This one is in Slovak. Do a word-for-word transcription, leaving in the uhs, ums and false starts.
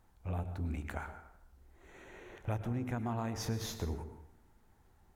Latunika. Latunika mala aj sestru.